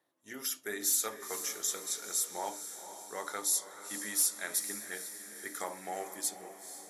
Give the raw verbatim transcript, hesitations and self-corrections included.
Youth-based subcultures such as mob, rockers, hippies and skinhead become more visible.